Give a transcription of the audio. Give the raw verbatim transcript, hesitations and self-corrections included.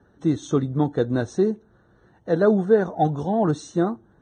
solidement cadenassée, elle a ouvert en grand le sien